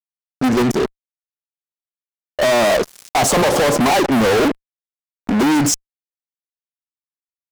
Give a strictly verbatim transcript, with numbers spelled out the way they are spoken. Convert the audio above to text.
Isn't it? Uh, as some of us might know, leads